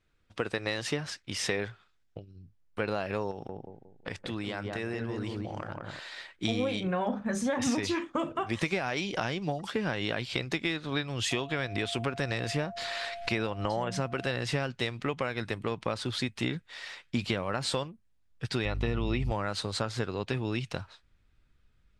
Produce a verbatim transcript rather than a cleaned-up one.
pertenencias y ser un verdadero estudiante Estudiante del del budismo, budismo, ¿verdad? ¿verdad? Uy, Y no, eso ya es mucho. sí, viste que hay, hay monjes, hay, hay gente que renunció, que vendió su pertenencia, que donó Sí. esas pertenencias al templo para que el templo pueda subsistir y que ahora son estudiantes del budismo, ahora son sacerdotes budistas.